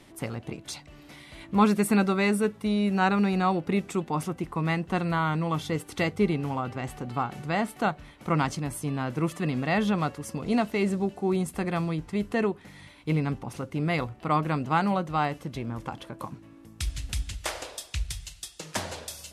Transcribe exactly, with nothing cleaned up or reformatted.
cele priče. Možete se nadovezati naravno i na ovu priču, poslati komentar na nula šest četiri nula dva zero dva dva zero zero, pronaći nas i na društvenim mrežama, tu smo i na Facebooku, Instagramu i Twitteru, ili nam poslati mail program dvesta dva at gmail tačka com.